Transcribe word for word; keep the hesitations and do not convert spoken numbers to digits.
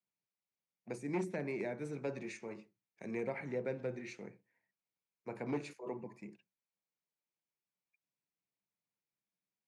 بس انيستا يعني اعتزل بدري شويه، يعني راح اليابان بدري شويه، ما كملش في اوروبا كتير.